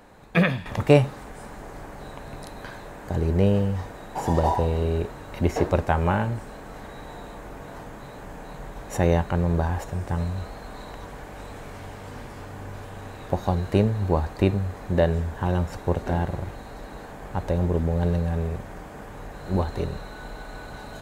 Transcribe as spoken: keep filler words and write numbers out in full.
Oke, kali ini sebagai edisi pertama saya akan membahas tentang pohon tin, buah tin, dan hal yang seputar atau yang berhubungan dengan buah tin.